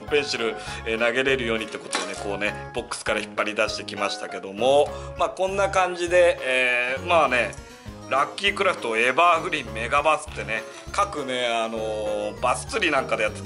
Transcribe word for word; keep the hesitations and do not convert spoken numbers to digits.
ペンシル投げれるようにってことでねこうねボックスから引っ張り出してきましたけども、まあこんな感じで、えー、まあねラッキークラフトエバーグリーンメガバスってね各ねあのー、バス釣りなんかでやって